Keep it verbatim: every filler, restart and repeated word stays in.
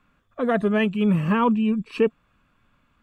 I got to thinking, how do you chip